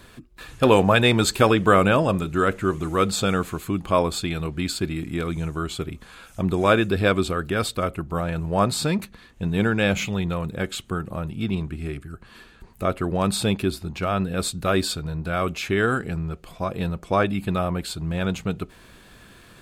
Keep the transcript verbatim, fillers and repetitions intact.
Hello, my name is Kelly Brownell. I'm the director of the Rudd Center for Food Policy and Obesity at Yale University. I'm delighted to have as our guest Doctor Brian Wansink, an internationally known expert on eating behavior. Doctor Wansink is the John S. Dyson Endowed Chair in the in Applied Economics and Management.